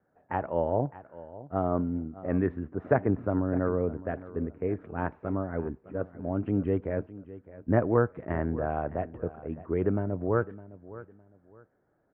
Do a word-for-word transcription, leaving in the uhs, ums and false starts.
at all. At all. Um, and this is the second summer in a row that that's been the case. Last summer, I was just launching J CAST Network, and uh, that took a great amount of work.